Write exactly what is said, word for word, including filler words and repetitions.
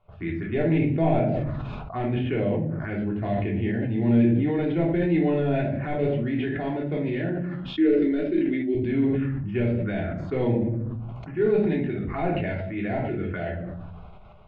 speeds. If you have any thoughts on the show as we're talking here, and you want to you want to jump in, you want to have us read your comments on the air, shoot us a message, we will do just that. So if you're listening to the podcast feed after the fact,